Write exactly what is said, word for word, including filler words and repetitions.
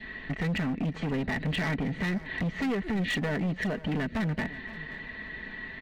增长预计为 百分之二点三， 比四月份时的预测低了半个百。